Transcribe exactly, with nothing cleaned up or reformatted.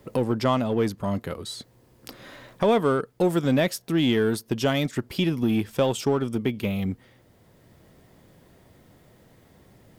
over John Elway's Broncos. However, over the next three years, the Giants repeatedly fell short of the big game.